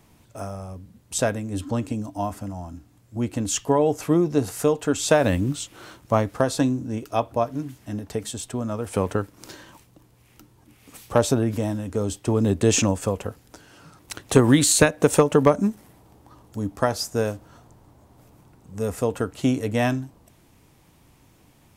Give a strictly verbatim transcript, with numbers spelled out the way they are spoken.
uh, setting is blinking off and on. We can scroll through the filter settings by pressing the up button, and it takes us to another filter. Press it again, and it goes to an additional filter. To reset the filter button, we press the, the filter key again,